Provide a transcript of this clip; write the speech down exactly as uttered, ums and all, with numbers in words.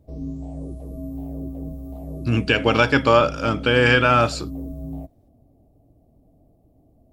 ¿Te acuerdas que toda- antes eras